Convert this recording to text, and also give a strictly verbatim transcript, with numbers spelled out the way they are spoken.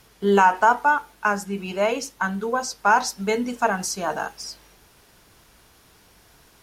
La tapa es divideix en dues parts ben diferenciades.